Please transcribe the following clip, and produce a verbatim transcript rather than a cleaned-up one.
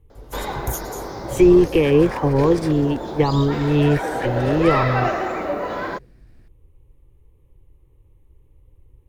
自己可以任意使用